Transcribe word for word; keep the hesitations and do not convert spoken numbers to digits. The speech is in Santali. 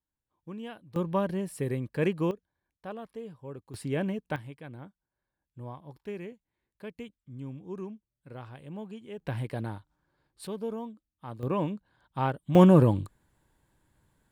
ᱩᱱᱤᱭᱟᱜ ᱫᱚᱨᱵᱟᱨ ᱨᱮ ᱥᱮᱨᱮᱧ ᱠᱟᱹᱨᱤᱜᱚᱨ ᱛᱟᱞᱟᱛᱮ ᱦᱚᱲ ᱠᱩᱥᱤᱭᱟᱱᱮ ᱛᱟᱦᱮᱸ ᱠᱟᱱᱟ, ᱱᱚᱣᱟ ᱚᱠᱛᱮ ᱨᱮ ᱠᱟᱴᱤᱪ ᱧᱩᱢᱩᱨᱩᱢ ᱨᱟᱦᱟ ᱮᱢᱚᱜᱤᱡ ᱮ ᱛᱟᱦᱮᱸ ᱠᱟᱱᱟ ᱥᱚᱫᱚᱨᱚᱝ, ᱟᱫᱚᱨᱚᱝ ᱟᱨ ᱢᱚᱱᱚᱨᱚᱝ ᱾